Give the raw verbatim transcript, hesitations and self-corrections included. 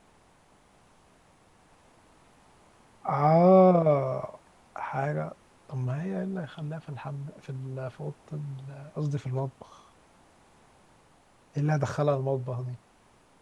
اه حاجة. طب ما هي إيه اللي هيخليها في الحم في ال... في أوضة ال- قصدي في المطبخ؟ ايه اللي هدخلها المطبخ دي؟